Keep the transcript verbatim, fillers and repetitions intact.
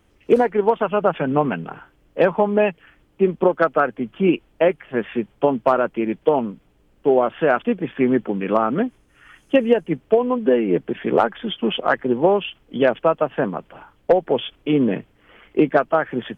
είναι ακριβώς αυτά τα φαινόμενα. Έχουμε την προκαταρτική έκθεση των παρατηρητών του ΟΑΣΕ αυτή τη στιγμή που μιλάμε και διατυπώνονται οι επιφυλάξεις τους ακριβώς για αυτά τα θέματα. Όπως είναι η κατάχρηση